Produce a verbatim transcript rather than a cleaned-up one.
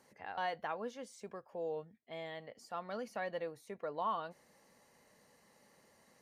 Uh, that was just super cool. And so I'm really sorry that it was super long.